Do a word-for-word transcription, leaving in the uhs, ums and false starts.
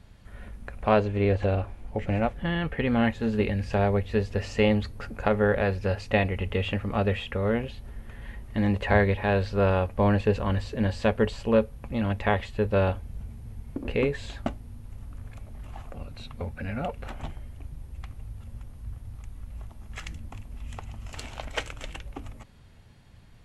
Pause the video to open it up, and pretty much this is the inside, which is the same cover as the standard edition from other stores. And then the Target has the bonuses on a, in a separate slip, you know, attached to the case. Let's open it up.